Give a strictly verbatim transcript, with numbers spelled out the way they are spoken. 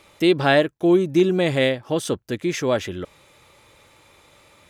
ते भायर कोई दिल में है हो सप्तकी शो आशिल्लो.